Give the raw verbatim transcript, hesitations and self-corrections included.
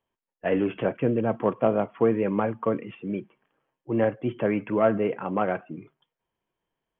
La ilustración de la portada fue de Malcolm Smith, un artista habitual de A Magazine.